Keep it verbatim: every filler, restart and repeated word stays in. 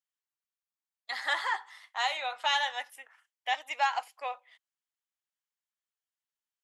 أيوه فعلًا، ما أنتِ تاخدي بقى أفكار.